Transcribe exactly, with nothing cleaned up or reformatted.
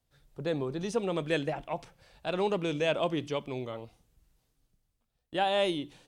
på den måde. Det er ligesom, når man bliver lært op. Er der nogen, der er blevet lært op i et job nogle gange? Jeg er i,